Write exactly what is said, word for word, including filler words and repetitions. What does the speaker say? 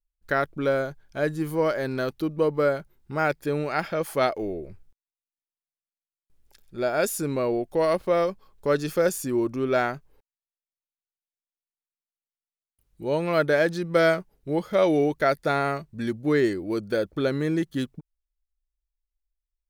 ka kple edzi-vɔ-ene togbɔ be mate ŋu axe fa o. Le esime wòkɔ eƒe kɔdziƒe si wòɖu la, woŋlɔ ɖe edzi be woxe wo katã bliboe wòde kple miliki